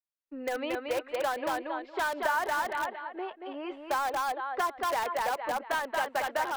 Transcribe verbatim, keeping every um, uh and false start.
ਨਵੇਂ ਟੈਕਸ ਕਾਨੂੰਨ ਸ਼ਾਨਦਾਰ। ਮੈਂ ਇਸ ਸਾਲ ਘੱਟ ਟੈਕਸ ਦਾ ਭੁਗਤਾਨ ਕਰ ਸਕਦਾ ਹਾਂ।